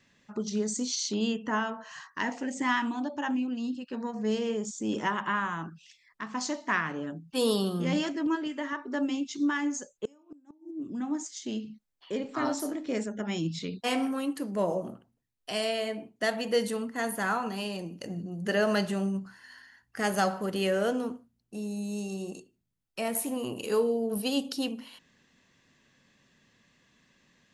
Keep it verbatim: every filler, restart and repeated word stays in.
podia assistir e tal. Aí eu falei assim, ah, manda para mim o link que eu vou ver se a, a, a faixa etária. E aí Sim. eu dei uma lida rapidamente, mas eu não, não assisti. Ele fala Nossa, sobre o que exatamente? é muito bom. É da vida de um casal, né? Drama de um casal coreano. E é assim, eu vi que